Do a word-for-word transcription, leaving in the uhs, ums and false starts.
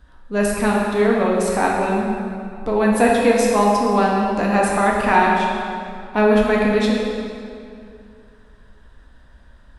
Less Count d'Urvos have them, but when such gifts fall to one that has hard cash, I wish my condition